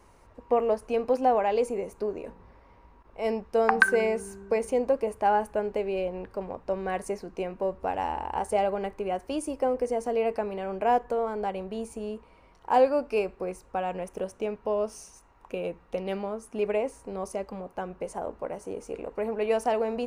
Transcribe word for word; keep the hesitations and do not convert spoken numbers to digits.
por los tiempos laborales y de estudio. Entonces, pues siento que está bastante bien como tomarse su tiempo para hacer alguna actividad física, aunque sea salir a caminar un rato, andar en bici, algo que pues para nuestros tiempos que tenemos libres no sea como tan pesado, por así decirlo. Por ejemplo, yo salgo en bici